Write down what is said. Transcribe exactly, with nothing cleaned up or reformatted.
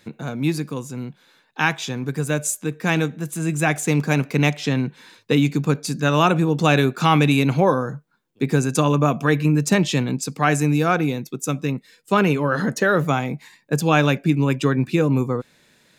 uh, musicals and action, because that's the kind of that's the exact same kind of connection that you could put to, that a lot of people apply to comedy and horror, because it's all about breaking the tension and surprising the audience with something funny or terrifying. That's why like people like Jordan Peele move over.